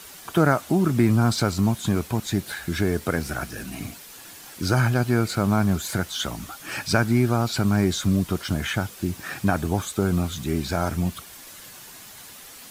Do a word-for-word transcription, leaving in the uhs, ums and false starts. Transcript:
ktorá Urbina sa zmocnil pocit, že je prezradený. Zahľadil sa na ňu srdcom, zadíval sa na jej smútočné šaty, na dôstojnosť jej zármutku.